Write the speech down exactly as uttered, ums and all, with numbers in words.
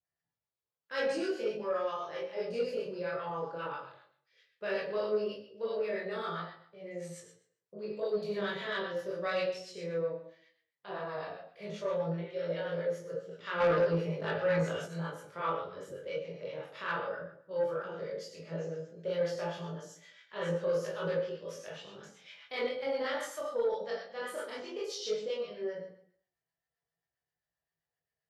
I do think we're all, I, I do think we are all God. But what we, what we are not is, we, what we do not have is the right to uh, control and manipulate others with the power that we think that brings us. And that's the problem, is that they think they have power over others because of their specialness as opposed to other people's specialness. And and that's the whole, that, that's, I think it's shifting in the